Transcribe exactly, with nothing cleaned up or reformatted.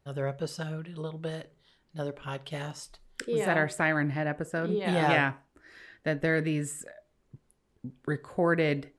another episode a little bit, another podcast. Yeah. Was that our Siren Head episode? Yeah. yeah. Yeah. That there are these recorded